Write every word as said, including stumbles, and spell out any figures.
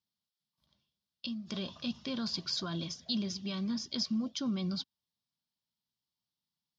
Entre heterosexuales y lesbianas es mucho menos.